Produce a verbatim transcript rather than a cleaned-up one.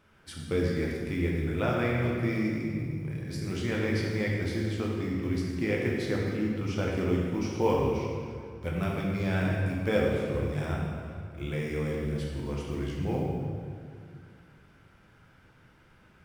που παίζει και για την Ελλάδα είναι ότι στην ουσία λέει σε μια έκθεσή της ότι η τουριστική έκρηξη απειλεί τους αρχαιολογικούς χώρους. Περνάμε μια υπέροχη χρονιά, λέει ο Έλληνας Υπουργός Τουρισμού.